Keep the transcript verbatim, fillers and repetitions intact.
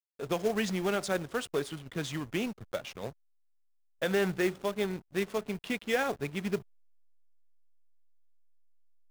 the whole reason you went outside in the first place was because you were being professional, and then they fucking they fucking kick you out. They give you the